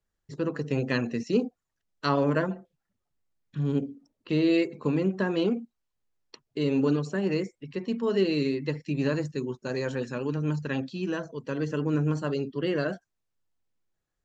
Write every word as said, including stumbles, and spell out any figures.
Espero que te encante, ¿sí? Ahora, mm, que coméntame en Buenos Aires, ¿qué tipo de, de actividades te gustaría realizar? ¿Algunas más tranquilas o tal vez algunas más aventureras?